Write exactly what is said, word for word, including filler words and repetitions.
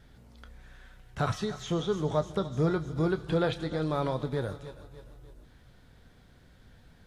Taqsid so'zi lug'atda bo'lib bo'lib to'lash degan ma'noni beradi.